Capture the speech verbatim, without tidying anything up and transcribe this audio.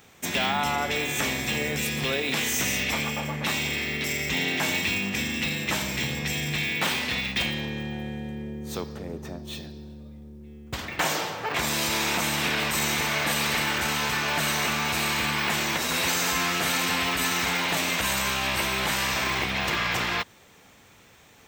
God is in his place. So pay attention.